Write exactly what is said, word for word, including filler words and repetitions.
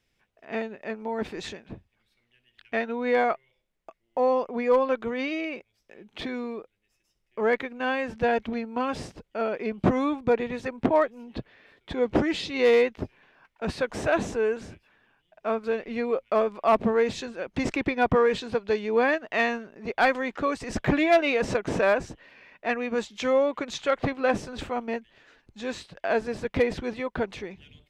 and, and more efficient. And we are all we all agree to recognize that we must uh, improve, but it is important to appreciate uh, successes of the U of operations, uh, peacekeeping operations of the U N, and the Ivory Coast is clearly a success, and we must draw constructive lessons from it, just as is the case with your country.